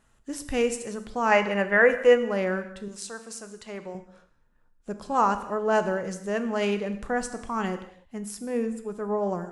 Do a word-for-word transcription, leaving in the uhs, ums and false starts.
This paste is applied in a very thin layer to the surface of the table. The cloth or leather is then laid and pressed upon it and smoothed with a roller.